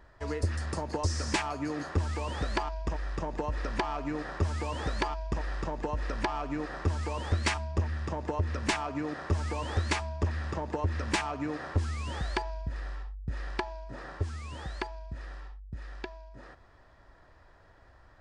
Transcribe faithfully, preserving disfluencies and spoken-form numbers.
Pump up the volume, pump up the volume, pump up the volume, pump up the volume, pump up the volume, pump up the volume, pump up the volume, pump up the pump up the volume.